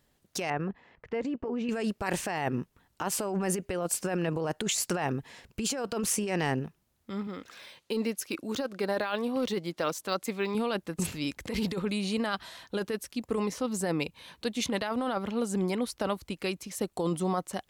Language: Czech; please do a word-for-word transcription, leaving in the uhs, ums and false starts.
Těm, kteří používají parfém a jsou mezi pilotstvem nebo letušstvem, píše o tom C N N. Mm-hmm. Indický úřad generálního ředitelstva civilního letectví, který dohlíží na letecký průmysl v zemi, totiž nedávno navrhl změnu stanov týkajících se konzumace